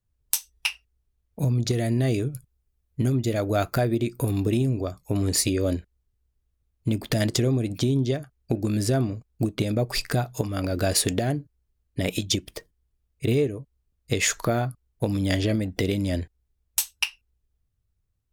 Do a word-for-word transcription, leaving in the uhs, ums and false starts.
Omugyera Nile n'omugyera gwa kabiri omu buraingwa omu nsi yoona. Nigutandikira omuri Jinja gugumizamu gutemba kuhika omu mahanga ga Sudan na Egypt. Reero eshuka omu nyanja Mediterranean.